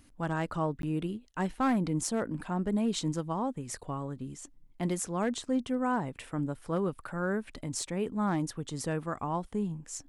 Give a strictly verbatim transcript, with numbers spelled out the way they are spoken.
What I call beauty, I find in certain combinations of all these qualities, and is largely derived from the flow of curved and straight lines which is over all things.